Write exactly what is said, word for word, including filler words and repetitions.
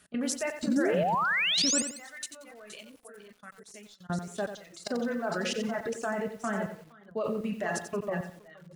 In respect to her aunt, she would endeavor to avoid any further conversation on the subject till her lover should have decided finally what would be best for both of them.